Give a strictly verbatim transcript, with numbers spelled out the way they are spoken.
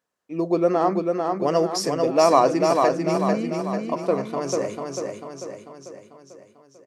اللوجو اللي انا عامله اللي انا عامله وانا اقسم بالله العظيم ما خد مني اكتر من خمس دقايق.